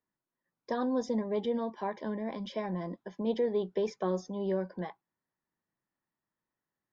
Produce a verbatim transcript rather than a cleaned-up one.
Don was an original part owner and chairman of Major League Baseball's New York Mets.